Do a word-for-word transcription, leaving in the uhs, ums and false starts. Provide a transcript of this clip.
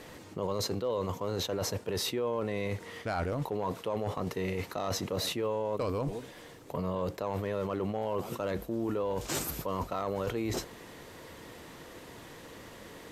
nos conocen todos, nos conocen ya las expresiones, claro, cómo actuamos ante cada situación, todo. Cuando estamos medio de mal humor, con cara de culo, cuando nos cagamos de risa.